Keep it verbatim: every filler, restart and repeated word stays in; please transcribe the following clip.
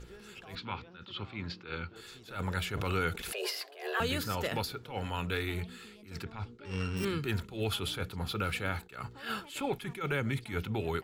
längs vattnet, och så finns det så här, man kan köpa rökt fisk. Ja, just det. Och så tar man det i, i lite papper, mm. i en påse och sätter man så där och käkar. Så tycker jag det är mycket i Göteborg.